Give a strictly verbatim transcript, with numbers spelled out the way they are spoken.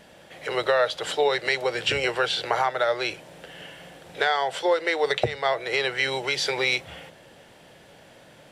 in regards to Floyd Mayweather Junior versus Muhammad Ali. Now, Floyd Mayweather came out in an interview recently